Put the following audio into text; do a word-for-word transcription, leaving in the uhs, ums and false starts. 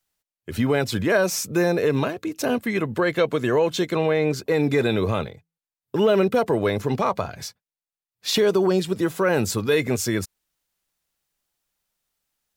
If you answered yes, then it might be time for you to break up with your old chicken wings and get a new honey. Lemon pepper wing from Popeyes. Share the wings with your friends so they can see it's